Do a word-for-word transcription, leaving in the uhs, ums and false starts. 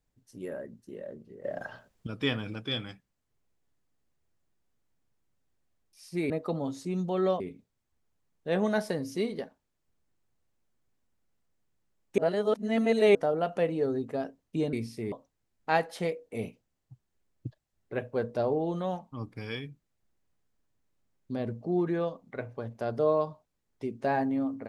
Ya, ya, ya. La tienes, la tienes. Sí, tiene como símbolo. Sí. Es una sencilla. Dale dos N M L, tabla periódica tiene sí, H E. Respuesta uno. Ok. Mercurio. Respuesta dos. Titanio.